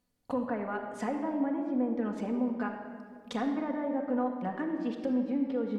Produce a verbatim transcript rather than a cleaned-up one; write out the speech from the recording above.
今回は災害マネジメントの専門家、キャンベラ大学の中西瞳准教授